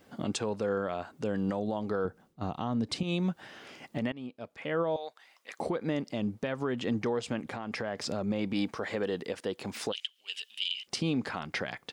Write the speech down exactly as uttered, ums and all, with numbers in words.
until they're uh, they're no longer uh, on the team. And any apparel, equipment, and beverage endorsement contracts uh, may be prohibited if they conflict with the team contract.